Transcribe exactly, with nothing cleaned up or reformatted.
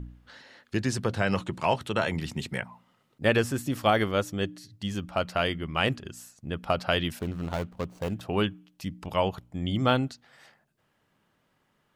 Wird diese Partei noch gebraucht oder eigentlich nicht mehr? Ja, das ist die Frage, was mit diese Partei gemeint ist. Eine Partei, die fünf Komma fünf Prozent holt, die braucht niemand.